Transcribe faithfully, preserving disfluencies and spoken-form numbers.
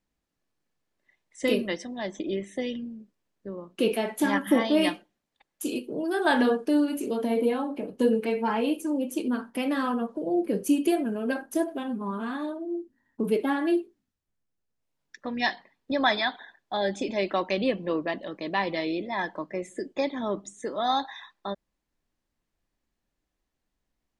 Xinh, kể nói chung là chị ấy xinh. Được. kể cả trang Nhạc phục hay nhỉ? ấy, chị cũng rất là đầu tư. Chị có thấy thế không, kiểu từng cái váy trong cái chị mặc cái nào nó cũng kiểu chi tiết mà nó đậm chất văn hóa của Việt Nam ấy. Công nhận. Nhưng mà nhá, ờ, chị thấy có cái điểm nổi bật ở cái bài đấy là có cái sự kết hợp giữa